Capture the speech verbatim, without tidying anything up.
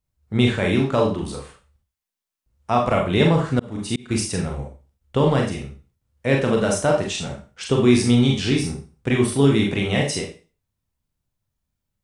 Михаил Колдузов. О проблемах на пути к истинному. Том один. Этого достаточно, чтобы изменить жизнь, при условии принятия